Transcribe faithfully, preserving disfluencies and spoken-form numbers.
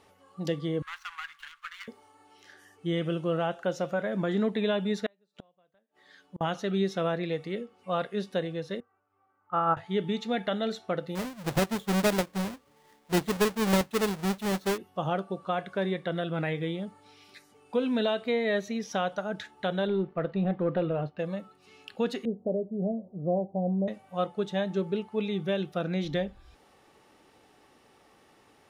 देखिए बस हमारी चल पड़ी है। ये बिल्कुल रात का सफ़र है। मजनू टीला भी इसका एक स्टॉप आता है, वहाँ से भी ये सवारी लेती है। और इस तरीके से आ, ये बीच में टनल्स पड़ती हैं, बहुत ही सुंदर लगती हैं। देखिए बिल्कुल नेचुरल बीच में से पहाड़ को काट कर ये टनल बनाई गई है। कुल मिला के ऐसी सात आठ टनल पड़ती हैं टोटल रास्ते में। कुछ इस तरह की हैं रॉ फॉर्म में और कुछ हैं जो बिल्कुल ही वेल फर्निश्ड है।